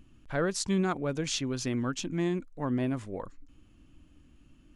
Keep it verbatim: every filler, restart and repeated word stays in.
Pirates knew not whether she was a merchantman or man of war.